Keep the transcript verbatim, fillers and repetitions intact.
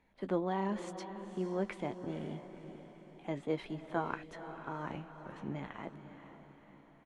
To the last, he looks at me as if he thought I was mad.